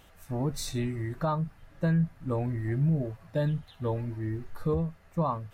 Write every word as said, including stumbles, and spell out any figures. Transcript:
辐鳍鱼纲灯笼鱼目灯笼鱼科状